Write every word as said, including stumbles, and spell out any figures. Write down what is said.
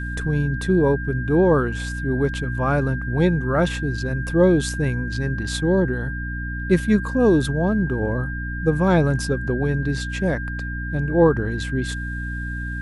between two open doors through which a violent wind rushes and throws things in disorder. If you close one door, the violence of the wind is checked and order is restored.